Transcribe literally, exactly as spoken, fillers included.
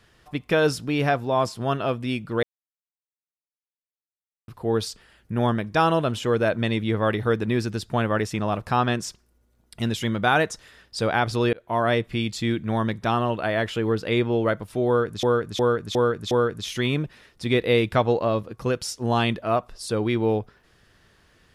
because we have lost one of the great, of course, Norm Macdonald. I'm sure that many of you have already heard the news at this point. I've already seen a lot of comments in the stream about it. So absolutely R I P to Norm Macdonald. I actually was able right before the, the, the, the, the stream to get a couple of clips lined up. So we will